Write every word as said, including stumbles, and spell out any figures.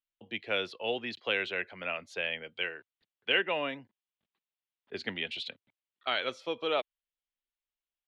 because all these players are coming out and saying that they're they're going. It's going to be interesting. All right, let's flip it up.